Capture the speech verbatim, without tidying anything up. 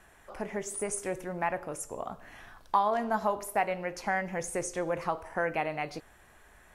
put her sister through medical school, all in the hopes that in return her sister would help her get an education.